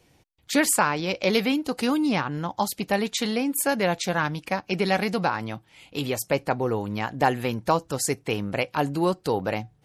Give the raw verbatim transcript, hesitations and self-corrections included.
Cersaie è l'evento che ogni anno ospita l'eccellenza della ceramica e dell'arredobagno e vi aspetta a Bologna dal ventotto settembre al due ottobre.